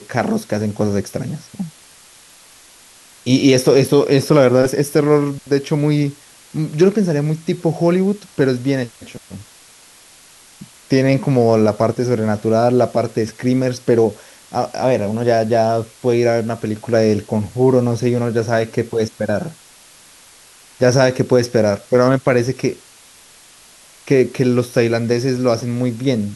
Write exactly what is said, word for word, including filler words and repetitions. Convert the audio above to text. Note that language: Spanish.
carros que hacen cosas extrañas, ¿no? Y, y esto, esto, esto la verdad es, es terror, de hecho, muy, yo lo pensaría muy tipo Hollywood, pero es bien hecho. Tienen como la parte sobrenatural, la parte de screamers, pero a, a ver, uno ya, ya puede ir a ver una película del Conjuro, no sé, y uno ya sabe qué puede esperar. Ya sabe qué puede esperar. Pero me parece que, que, que los tailandeses lo hacen muy bien.